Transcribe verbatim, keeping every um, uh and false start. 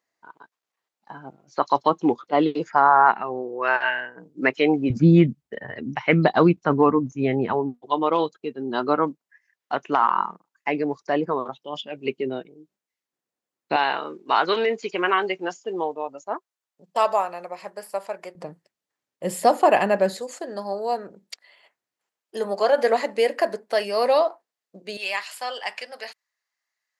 آآ ثقافات مختلفة أو مكان جديد، باحب أوي التجارب دي يعني أو المغامرات كده، إني أجرّب أطلع حاجة مختلفة ما رُحتهاش قبل كده يعني. فما أظن أنتِ كمان عندِك نفس الموضوع ده صح؟ طبعًا أنا باحب السفر جدًا. السفر أنا باشوف إن هو م لمجرد الواحد بيركب الطيارة بيحصل أكنه بيح